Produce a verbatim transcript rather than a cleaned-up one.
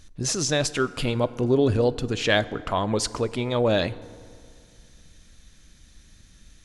Missus Nestor came up the little hill to the shack where Tom was clicking away.